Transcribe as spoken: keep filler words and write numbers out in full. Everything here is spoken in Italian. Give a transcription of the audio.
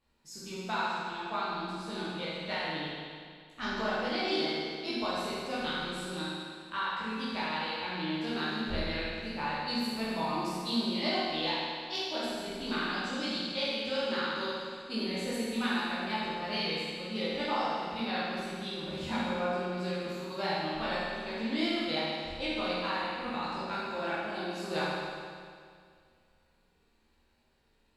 Studio in pace fino a quando non si sono ampliati i termini ancora per le ville, e poi si è tornato insomma a criticare, almeno è tornato il Premier a criticare il superbonus in Unione Europea, e questa settimana, giovedì, è ritornato, quindi questa settimana ha cambiato parere, si può dire, tre volte. Prima era positivo perché ha approvato le misure del suo governo, poi l'ha criticato in Unione Europea e poi ha approvato ancora una misura